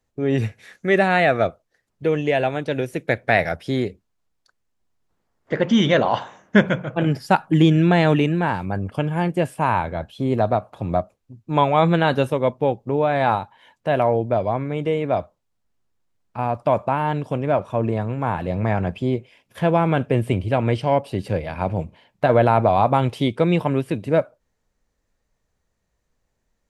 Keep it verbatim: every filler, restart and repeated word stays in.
เฮ้ยไม่ได้อ่ะแบบโดนเลียแล้วมันจะรู้สึกแปลกๆอ่ะพี่จักรจี้อย่างเงี้ยเหรอ มันสะลิ้นแมวลิ้นหมามันค่อนข้างจะสากอะพี่แล้วแบบผมแบบมองว่ามันอาจจะสกปรกด้วยอะแต่เราแบบว่าไม่ได้แบบอ่าต่อต้านคนที่แบบเขาเลี้ยงหมาเลี้ยงแมวนะพี่แค่ว่ามันเป็นสิ่งที่เราไม่ชอบเฉยๆอะครับผมแต่เวลาแบบว่าบางทีก็มีความรู้สึกที่แบบ